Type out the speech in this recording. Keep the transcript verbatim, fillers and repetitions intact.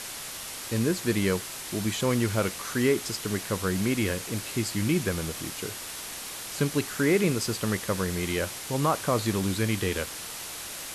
In this video, we'll be showing you how to create system recovery media in case you need them in the future. Simply creating the system recovery media will not cause you to lose any data.